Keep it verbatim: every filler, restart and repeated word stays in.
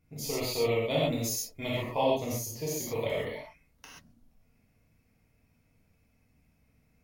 in Sarasota, Benton's Metropolitan Statistical Area.